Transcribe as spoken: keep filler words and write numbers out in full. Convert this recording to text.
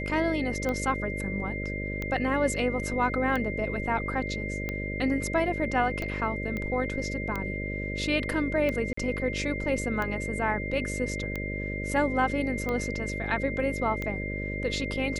Catalina still suffered somewhat, but now was able to walk around a bit without crutches, and in spite of her delicate health and poor twisted body, she had come bravely to take her true place among us as our big sister, so loving and solicitous for everybody's welfare that she came to